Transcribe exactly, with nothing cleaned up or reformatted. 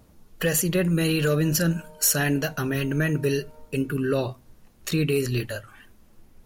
President Mary Robinson signed the amendment bill into law three days later.